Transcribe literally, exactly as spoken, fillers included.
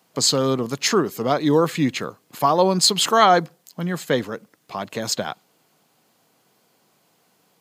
episode of The Truth About Your Future. Follow and subscribe on your favorite podcast app.